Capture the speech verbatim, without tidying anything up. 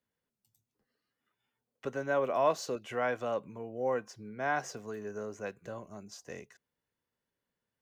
But then that would also drive up rewards massively to those that don't unstake.